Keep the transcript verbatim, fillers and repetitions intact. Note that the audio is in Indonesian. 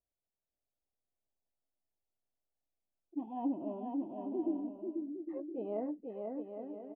Mm-mm, mm-mm. Iya.